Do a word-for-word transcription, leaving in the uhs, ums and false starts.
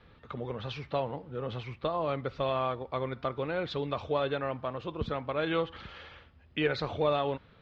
como que nos ha asustado, ¿no? Ya nos ha asustado, ha empezado a, a conectar con él, segunda jugada ya no eran para nosotros, eran para ellos, y en esa jugada, bueno,